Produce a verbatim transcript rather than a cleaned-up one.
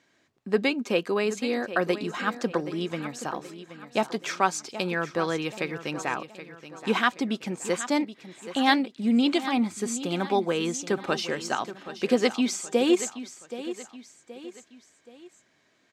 The big takeaways the big here takeaways are that you have to believe in yourself. You have to trust in your ability to figure things out. You have to be consistent, and you need to find sustainable ways to push yourself. Because if you stay